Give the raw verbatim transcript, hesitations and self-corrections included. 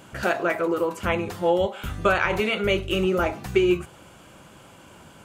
cut like a little tiny hole, but I didn't make any like big